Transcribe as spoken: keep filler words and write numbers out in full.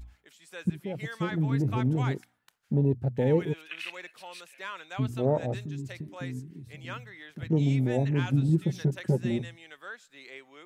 If she says, if you hear my voice, clap twice. Men et par dage it was, it was a way to calm us down, and that was something that didn't just take place in younger years, but even as a student at Texas A and M University, a